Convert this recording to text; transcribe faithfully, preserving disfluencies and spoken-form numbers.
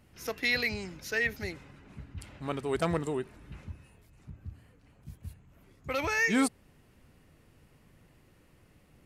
Stop healing! Save me! I'm gonna do it, I'm gonna do it. Run away! You